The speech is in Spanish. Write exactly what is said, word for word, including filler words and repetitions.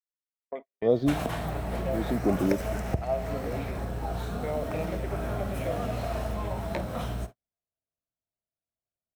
Ah, sí, es cincuenta y ocho.